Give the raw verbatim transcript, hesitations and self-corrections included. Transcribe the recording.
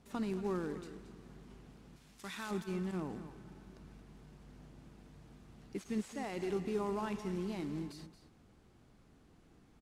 Funny word. For how do you know? It's been said it'll be all right in the end.